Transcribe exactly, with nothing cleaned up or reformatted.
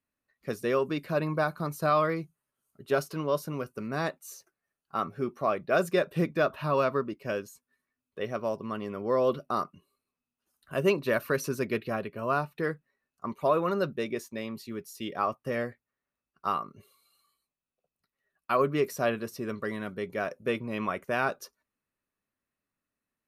because they will be cutting back on salary, or Justin Wilson with the Mets, um, who probably does get picked up, however, because they have all the money in the world. Um, I think Jeffress is a good guy to go after. Um, probably one of the biggest names you would see out there. Um, I would be excited to see them bring in a big guy, big name like that.